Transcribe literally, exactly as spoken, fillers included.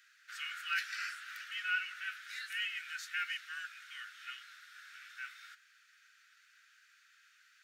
So it's like, I mean, I don't have to stay in this heavy burden part, you know? I don't have to.